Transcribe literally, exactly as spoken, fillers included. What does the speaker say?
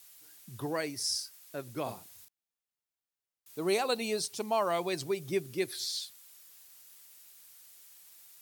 grace of God. The reality is tomorrow, as we give gifts,